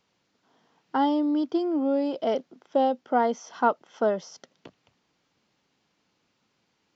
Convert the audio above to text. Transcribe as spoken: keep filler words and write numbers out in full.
I am meeting Ruie at FairPrice Hub first